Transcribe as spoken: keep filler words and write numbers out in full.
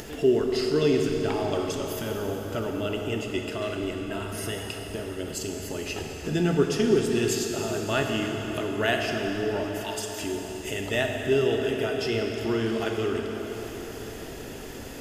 pour trillions of dollars of federal federal money into the economy and not think that we're going to see inflation. And then number two is this, uh, in my view, a rational war on fossil fuel. And that bill that got jammed through, I voted